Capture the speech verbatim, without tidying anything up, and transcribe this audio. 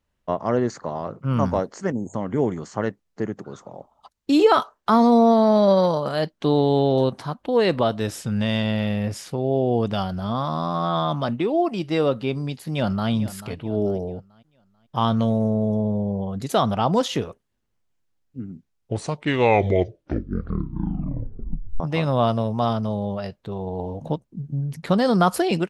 あ、あれですか？うん。なんか常にその料理をされてるってことですか？いや、あのーえっと、例えばですね、そうだな。まあ、料理では厳密にはないんですけど、あのー実はあの、ラム酒っうん。お酒が余ったこと。はいはい。ていうのは、あの、まあ、あの、えっと、こ、去年の夏にぐ